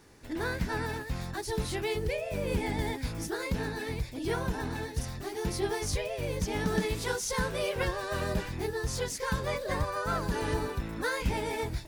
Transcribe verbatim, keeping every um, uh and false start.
And my heart, I told you in the end, is my mind, and your arms, I go to my streets, yeah, when angels tell me run, and monsters call it love. My head,